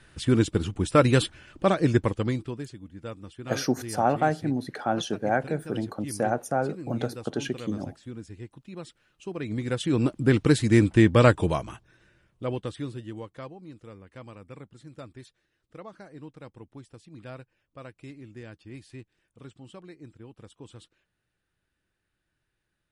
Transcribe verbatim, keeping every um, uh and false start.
para el Departamento de Seguridad Nacional. Er schuf zahlreiche musikalische Werke für den Konzertsaal und das britische Kino. Sobre inmigración del presidente Barack Obama. La votación se llevó a cabo mientras la Cámara de Representantes trabaja en otra propuesta similar para que el D H S, responsable entre otras cosas